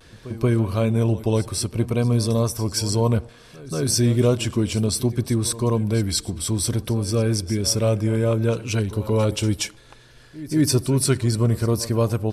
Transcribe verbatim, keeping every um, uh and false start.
Pa i u H N L-u polako se pripremaju za nastavak sezone. Znaju se igrači koji će nastupiti u skorom Davis Cup susretu, za S B S radio javlja Željko Kovačević. Ivica Tucak, izborni hrvatski vaterpolo